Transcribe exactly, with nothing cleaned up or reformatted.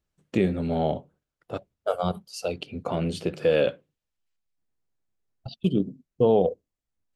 っていうのも大事だなって最近感じてて、走ると、